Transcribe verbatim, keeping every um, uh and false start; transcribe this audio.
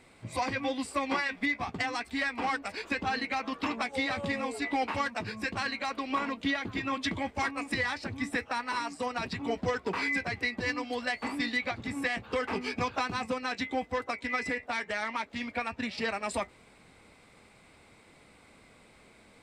Sua revolução não é viva, ela que é morta. Cê tá ligado, truta, que aqui não se comporta. Cê tá ligado, mano, que aqui não te conforta. Cê acha que cê tá na zona de conforto? Cê tá entendendo, moleque, se liga que cê é torto. Não tá na zona de conforto, aqui nós retarda. É arma química na trincheira, na sua...